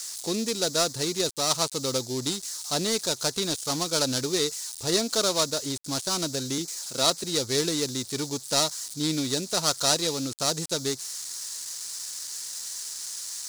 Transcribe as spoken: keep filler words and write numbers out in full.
ಕುಂದಿಲ್ಲದ ಧೈರ್ಯ ಸಾಹಸದೊಡಗೂಡಿ ಅನೇಕ ಕಠಿಣ ಶ್ರಮಗಳ ನಡುವೆ ಭಯಂಕರವಾದ ಈ ಸ್ಮಶಾನದಲ್ಲಿ ರಾತ್ರಿಯ ವೇಳೆಯಲ್ಲಿ ತಿರುಗುತ್ತಾ ನೀನು ಎಂತಹ ಕಾರ್ಯವನ್ನು ಸಾಧಿಸಬೇಕು